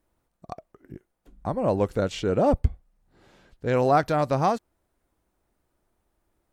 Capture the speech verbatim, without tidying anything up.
I'm going to look that shit up. They had a lockdown at the hospital.